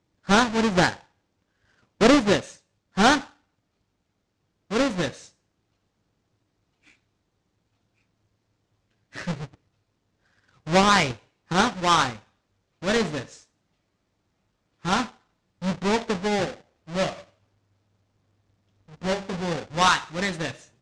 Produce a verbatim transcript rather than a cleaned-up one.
Huh? What is that? What is this? Huh? What is this? Why? Huh? Why? What is this? Huh? You broke the bowl. Look. You broke the bowl. Why? What is this?